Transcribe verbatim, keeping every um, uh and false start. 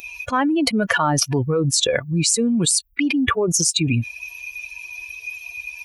Climbing into Mackay's little roadster, we soon were speeding towards the studio.